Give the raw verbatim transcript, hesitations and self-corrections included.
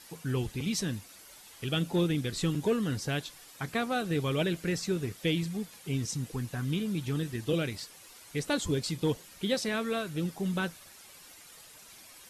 lo utilizan. El banco de inversión Goldman Sachs acaba de evaluar el precio de Facebook en cincuenta mil millones de dólares. Es tal su éxito que ya se habla de un combate